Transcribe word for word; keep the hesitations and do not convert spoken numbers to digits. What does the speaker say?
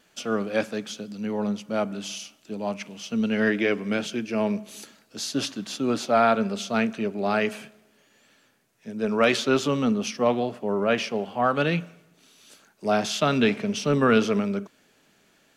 professor of ethics at the New Orleans Baptist Theological Seminary, gave a message on assisted suicide and the sanctity of life, and then racism and the struggle for racial harmony. Last Sunday, consumerism and the